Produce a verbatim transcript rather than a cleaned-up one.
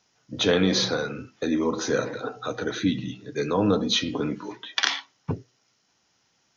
Janice Hahn è divorziata, ha tre figli ed è nonna di cinque nipoti.